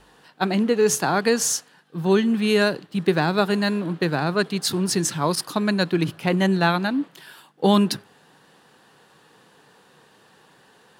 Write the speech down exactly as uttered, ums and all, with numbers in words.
Am Ende des Tages wollen wir die Bewerberinnen und Bewerber, die zu uns ins Haus kommen, natürlich kennenlernen. Und